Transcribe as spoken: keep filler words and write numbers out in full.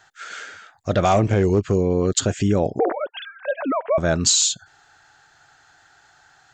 Og der var jo en periode på tre fire år, verdens